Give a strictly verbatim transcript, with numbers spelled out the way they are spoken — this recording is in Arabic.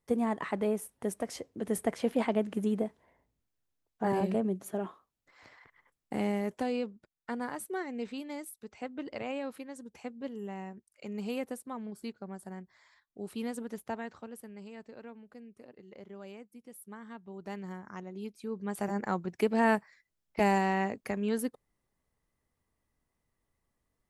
تاني على الأحداث، بتستكشف بتستكشفي حاجات جديدة. ايوه. فجامد بصراحة. آه طيب، انا اسمع ان في ناس بتحب القرايه وفي ناس بتحب ال- ان هي تسمع موسيقى مثلا، وفي ناس بتستبعد خالص ان هي تقرا. ممكن تقرا ال- الروايات دي تسمعها بودانها على اليوتيوب مثلا، او بتجيبها ك كميوزك.